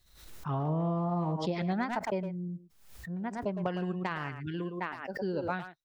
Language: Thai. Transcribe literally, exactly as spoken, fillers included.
อ๋อโอเคอันนั้นน่าจะเป็นอันนั้นน่าจะเป็นบอลลูนด่านบอลลูนด่านก็คือแบบว่า